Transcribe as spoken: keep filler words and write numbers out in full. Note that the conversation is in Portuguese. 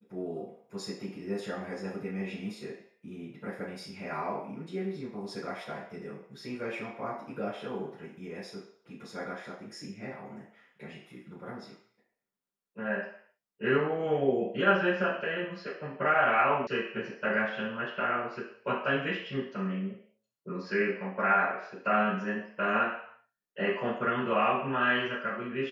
Tipo, você tem que deixar uma reserva de emergência e de preferência em real e um dinheirozinho para você gastar, entendeu? Você investe uma parte e gasta outra. E essa que você vai gastar tem que ser em real, né? Que a gente vive no Brasil. É. Eu. E às vezes até você comprar algo, você pensa que está gastando, mas tá, você pode estar investindo também, né? Você comprar, você está dizendo que está comprando algo, mas acaba investindo.